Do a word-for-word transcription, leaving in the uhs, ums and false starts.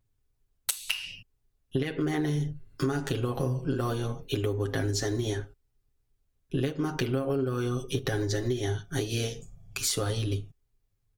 Leb mene ma kilwoko loyo i lobo Tanzania? Leb ma kilwoko loyo i Tanzania aye Kiswahili.